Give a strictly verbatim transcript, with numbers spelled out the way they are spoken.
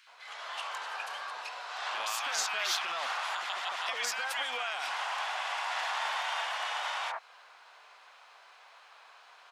Sensational. It was everywhere.